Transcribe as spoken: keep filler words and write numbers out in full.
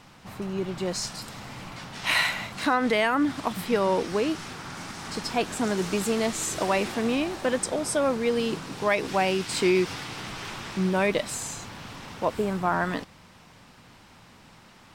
For you to just calm down off your week, to take some of the busyness away from you, but it's also a really great way to notice what the environment